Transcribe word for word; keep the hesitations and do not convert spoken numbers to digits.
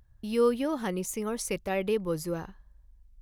য়ৌ য়ৌ হানী সিঙৰ ছেটাৰডে বজোৱা